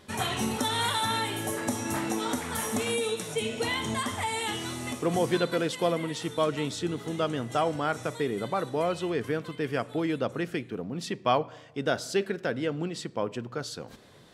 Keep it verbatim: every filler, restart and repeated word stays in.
Promovida pela Escola Municipal de Ensino Fundamental Marta Pereira Barbosa, o evento teve apoio da Prefeitura Municipal e da Secretaria Municipal de Educação.